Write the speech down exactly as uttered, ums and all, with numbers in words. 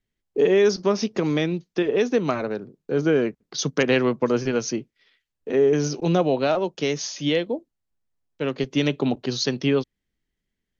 Es básicamente, es de Marvel, es de superhéroe, por decir así. Es un abogado que es ciego, pero que tiene como que sus sentidos.